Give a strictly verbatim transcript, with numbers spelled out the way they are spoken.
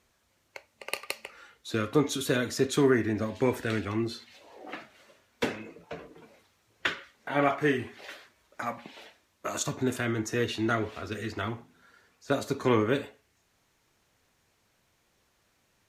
So I've done say like I said two readings on both them Johns. I'm happy at stopping the fermentation now as it is now. So that's the colour of it.